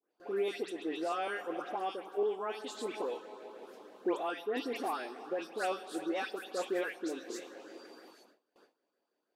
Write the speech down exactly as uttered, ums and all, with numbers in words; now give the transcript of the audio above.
created a desire on the part of all righteous people to identify themselves with the efforts of Your Excellency.